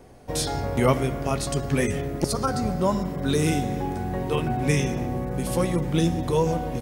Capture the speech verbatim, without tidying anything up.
You have a part to play. So that you don't blame, don't blame. Before you blame God,